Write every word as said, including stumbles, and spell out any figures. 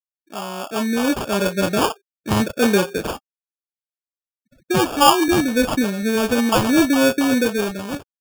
uh, a nose or a gada and a litera. So how did Vishnu, who was a minor devotee in the Vedas,